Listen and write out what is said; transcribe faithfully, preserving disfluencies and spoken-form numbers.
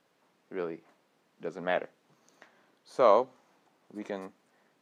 really doesn't matter. So we can